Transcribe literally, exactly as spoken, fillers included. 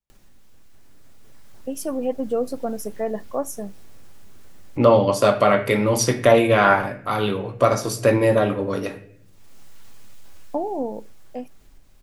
Ese objeto yo uso cuando se caen las cosas. No, o sea, para que no se caiga algo, para sostener algo, vaya. Oh,